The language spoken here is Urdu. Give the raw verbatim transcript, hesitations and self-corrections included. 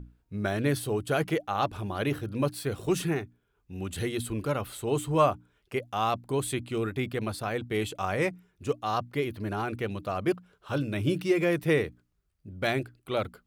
میں نے سوچا کہ آپ ہماری خدمت سے خوش ہیں۔ مجھے یہ سن کر افسوس ہوا کہ آپ کو سیکیورٹی کے مسائل پیش آئے جو آپ کے اطمینان کے مطابق حل نہیں کیے گئے تھے۔ (Bank clerk)